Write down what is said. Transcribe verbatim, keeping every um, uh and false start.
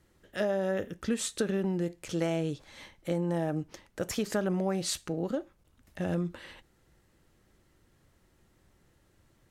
uh, clusterende klei. En um, dat geeft wel een mooie sporen. Um,